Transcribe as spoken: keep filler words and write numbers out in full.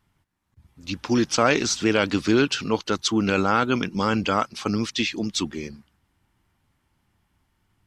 Die Polizei ist weder gewillt noch dazu in der Lage, mit meinen Daten vernünftig umzugehen.